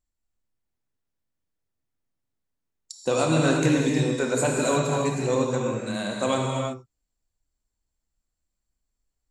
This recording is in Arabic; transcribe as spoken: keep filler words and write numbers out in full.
طب قبل ما نتكلم فيديو، انت دخلت الاول في حاجات اللي هو كان آه، طبعا